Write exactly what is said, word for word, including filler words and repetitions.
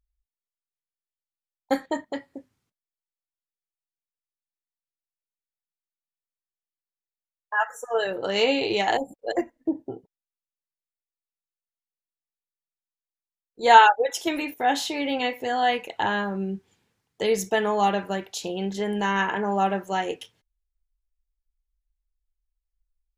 Absolutely, yes. Yeah, which can be frustrating. I feel like um there's been a lot of like change in that and a lot of like